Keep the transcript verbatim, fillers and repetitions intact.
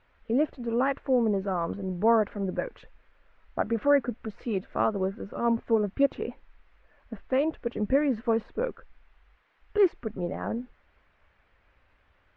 He lifted the light form in his arms and bore it from the boat; but before he could proceed farther with his arm full of pity, a faint but imperious voice spoke: "Please put me down."